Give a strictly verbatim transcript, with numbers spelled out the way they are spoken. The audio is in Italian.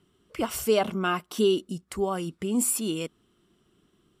più afferma che i tuoi pensieri